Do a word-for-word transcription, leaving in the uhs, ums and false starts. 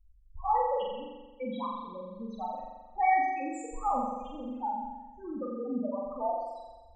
"Hardly!" ejaculated his wife. "Where do you suppose it came from? Through the window, of course."